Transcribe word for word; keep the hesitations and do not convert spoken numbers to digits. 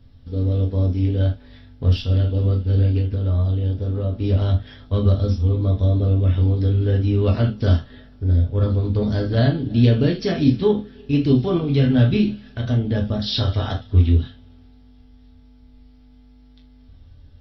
والفضيلة والشرف والدرجة العالية الرفيعة وبعثه المقام المحمود الذي وعدته. Nah, orang untung azan, dia baca itu, itu pun ujar Nabi akan dapat syafaatku juga.